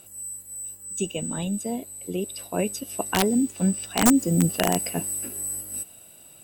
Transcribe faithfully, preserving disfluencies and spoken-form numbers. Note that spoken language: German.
Die Gemeinde lebt heute vor allem von Fremdenverkehr.